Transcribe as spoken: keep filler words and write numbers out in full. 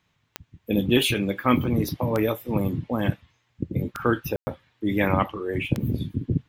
In addition, the company's polyethylene plant in Kirta began operations.